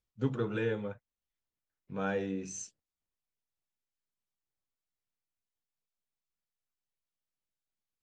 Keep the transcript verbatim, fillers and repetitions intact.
do problema, mas